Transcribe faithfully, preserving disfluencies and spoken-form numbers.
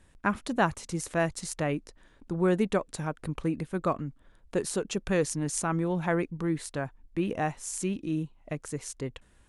After that, it is fair to state, the worthy doctor had completely forgotten that such a person as Samuel Herrick Brewster, B S C E, existed.